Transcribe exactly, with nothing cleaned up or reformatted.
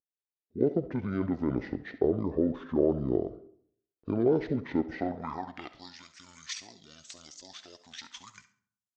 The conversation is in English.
Welcome to the End of Innocence. I'm your host, John Young. In last week's episode, we heard about President Kennedy's throat wound from the first doctors at Treaty.